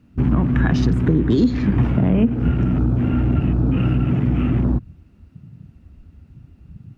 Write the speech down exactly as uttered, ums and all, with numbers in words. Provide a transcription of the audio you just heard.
Oh, precious baby. Okay.